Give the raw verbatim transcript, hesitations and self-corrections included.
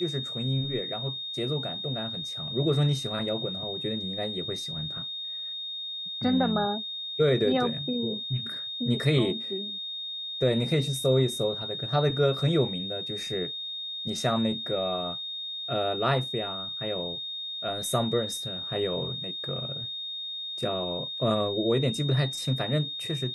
就是纯音乐，然后节奏感、动感很强。如果说你喜欢摇滚的话，我觉得你应该也会喜欢它。嗯，真的吗？对对对，我 B 你可你 B 可 O 以，B 对，你可以去搜一搜他的歌，他的歌很有名的，就是你像那个呃《Life》呀，还有呃《Sunburst》，还有那个叫呃我有点记不太清，反正确实